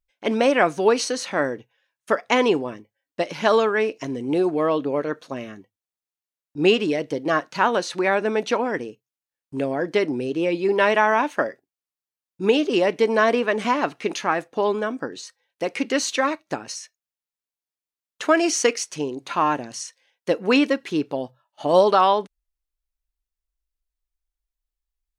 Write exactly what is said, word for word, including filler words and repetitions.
and made our voices heard for anyone but Hillary and the New World Order plan. Media did not tell us we are the majority, nor did media unite our effort. Media did not even have contrived poll numbers that could distract us. twenty sixteen taught us that we the people hold all